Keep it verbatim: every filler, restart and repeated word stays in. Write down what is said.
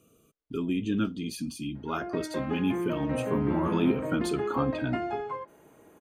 The Legion of Decency blacklisted many films for morally offensive content.